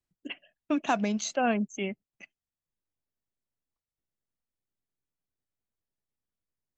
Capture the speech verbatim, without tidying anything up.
Tá bem distante.